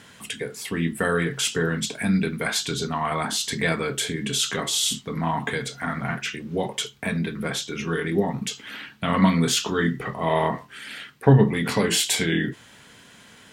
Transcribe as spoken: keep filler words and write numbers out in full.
to get three very experienced end investors in I L S together to discuss the market and actually what end investors really want. Now, among this group are probably close to